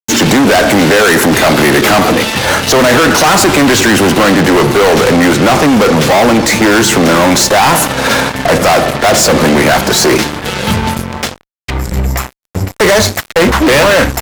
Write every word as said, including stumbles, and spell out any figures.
To do that can vary from company to company. So when I heard Classic Industries was going to do a build and use nothing but volunteers from their own staff, I thought that's something we have to see. Hey guys. Hey, Dan.